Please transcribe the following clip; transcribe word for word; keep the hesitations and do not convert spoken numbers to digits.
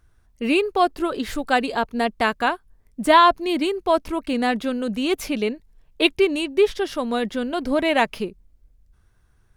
ঋণপত্র ইস্যুকারী আপনার টাকা, যা আপনি ঋণপত্র কেনার জন্য দিয়েছিলেন, একটি নির্দিষ্ট সময়ের জন্য ধরে রাখে।